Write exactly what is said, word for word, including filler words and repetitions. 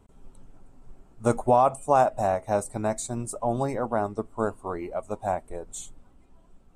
The Quad Flatpak has connections only around the periphery of the package.